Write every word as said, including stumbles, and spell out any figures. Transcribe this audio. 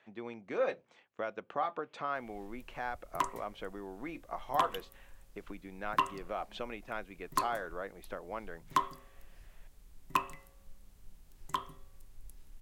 doing good. For at the proper time, we will recap. Uh, I'm sorry, we will reap a harvest if we do not give up. So many times we get tired, right, and we start wondering.